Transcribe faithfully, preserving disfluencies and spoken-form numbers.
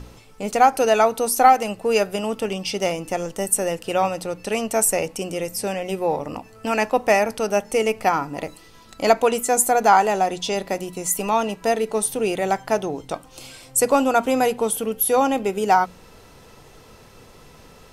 Il tratto dell'autostrada in cui è avvenuto l'incidente, all'altezza del chilometro trentasette in direzione Livorno, non è coperto da telecamere e la polizia stradale è alla ricerca di testimoni per ricostruire l'accaduto. Secondo una prima ricostruzione, Bevilacqua